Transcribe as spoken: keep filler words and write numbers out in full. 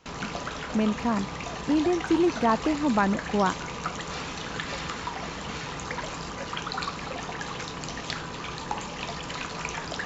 ᱢᱮᱱᱠᱷᱟᱱ ᱤᱧᱨᱮᱱ ᱪᱤᱞᱤ ᱜᱟᱛᱮ ᱦᱚᱸ ᱵᱟᱹᱱᱩᱜ ᱠᱚᱣᱟ ᱾